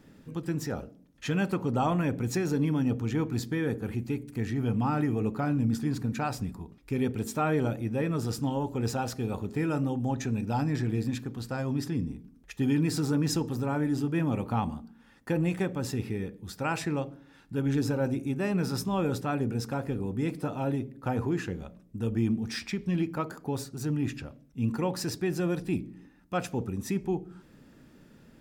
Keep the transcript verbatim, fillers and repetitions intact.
Potencial. Še ne tako davno je precej zanimanja požel prispevek arhitektke Žive Mali v lokalnem Mislinjskem časniku, kjer je predstavila idejno zasnovo kolesarskega hotela na območju nekdanje železniške postaje v Mislinji. Številni so zamisel pozdravili z obema rokama, kar nekaj pa se jih je ustrašilo, da bi že zaradi idejne zasnove ostali brez kakega objekta ali, kaj hujšega, da bi jim odščipnili kak kos zemljišča. In krog se spet zavrti, pač po principu,